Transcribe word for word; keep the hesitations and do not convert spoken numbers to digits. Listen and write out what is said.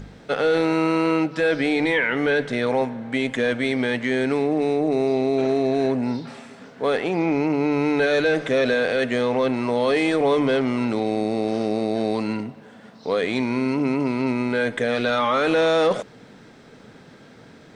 أنت بنعمة ربك بمجنون وإن لك لأجرا غير ممنون وإنك لعلى